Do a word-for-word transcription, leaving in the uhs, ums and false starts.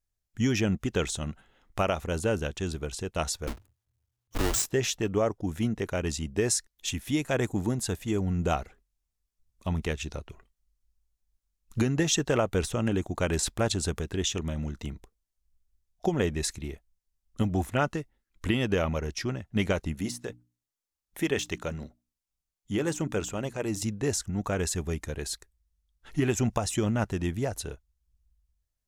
Eugene Peterson parafrazează acest verset astfel: rostește doar cuvinte care zidesc și fiecare cuvânt să fie un dar. Am încheiat citatul. Gândește-te la persoanele cu care îți place să petreci cel mai mult timp. Cum le-ai descrie? Îmbufnate? Pline de amărăciune? Negativiste? Firește că nu. Ele sunt persoane care zidesc, nu care se văicăresc. Ele sunt pasionate de viață.